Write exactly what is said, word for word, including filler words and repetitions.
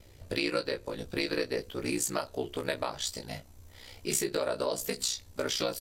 prirode, poljoprivrede, turizma, kulturne baštine. Isidora Dostić, vršilac